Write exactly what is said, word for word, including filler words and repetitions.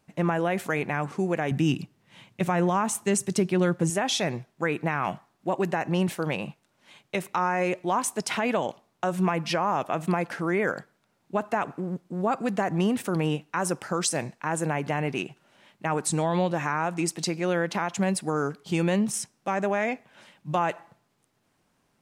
in my life right now, who would I be? If I lost this particular possession right now, what would that mean for me? If I lost the title of my job, of my career, what that, what would that mean for me as a person, as an identity? Now, it's normal to have these particular attachments. We're humans, by the way, but